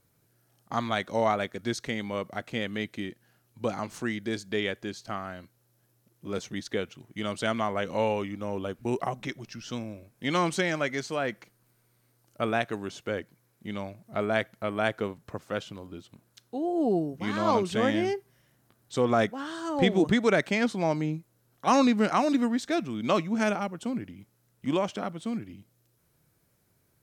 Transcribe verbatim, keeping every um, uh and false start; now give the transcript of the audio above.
I'm like, oh, I like if this came up, I can't make it, but I'm free this day at this time. Let's reschedule. You know what I'm saying? I'm not like, oh, you know, like, well, I'll get with you soon. You know what I'm saying? Like, it's like a lack of respect, you know, a lack a lack of professionalism. Ooh, wow, you know what I'm Jordan. Saying? So like wow. people people that cancel on me, I don't even I don't even reschedule. No, you had an opportunity. You lost your opportunity.